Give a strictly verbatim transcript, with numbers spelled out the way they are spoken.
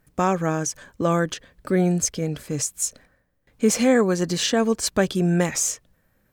Bahra's large, green-skinned fists. His hair was a disheveled, spiky mess.